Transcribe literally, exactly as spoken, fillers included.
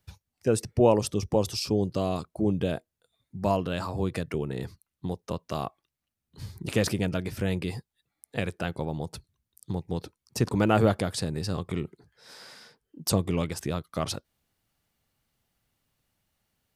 tietysti puolustus, puolustussuuntaa, Kunde, Balde ihan huikea duunia, mutta tota, ja keskikentälläkin Frenki erittäin kova, mutta mut, mut. sitten kun mennään hyökkäykseen, niin se on kyllä, se on kyllä oikeasti aika karse.